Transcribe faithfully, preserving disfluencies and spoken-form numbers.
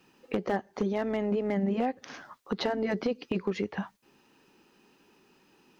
eta Tellamendi mendiak Otxandiotik ikusita.